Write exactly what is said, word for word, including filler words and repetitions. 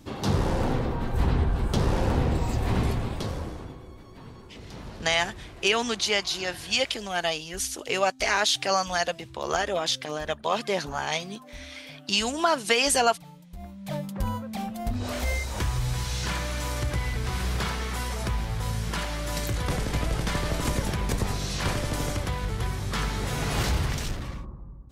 Né? Eu no dia a dia via que não era isso, eu até acho que ela não era bipolar, eu acho que ela era borderline, e uma vez ela...